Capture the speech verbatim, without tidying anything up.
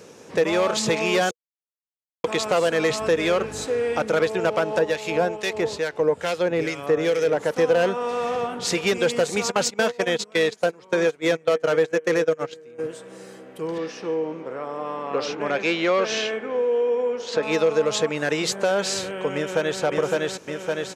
Interior seguían lo que estaba en el exterior a través de una pantalla gigante que se ha colocado en el interior de la catedral, siguiendo estas mismas imágenes que están ustedes viendo a través de Teledonosti. Los monaguillos, seguidos de los seminaristas, comienzan esa, comienzan esa